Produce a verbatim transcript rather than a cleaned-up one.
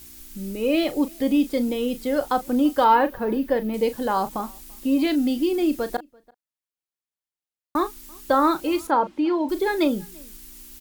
में उत्तरी चेन्नई च अपनी कार खड़ी करने दे खलाफ आं की जे मिगी नेईं पता तां एह् साबती होग जां नेईं।